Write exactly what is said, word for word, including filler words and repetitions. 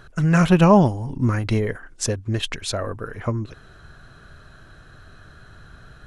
"Not at all, my dear," said Mister Sowerberry humbly.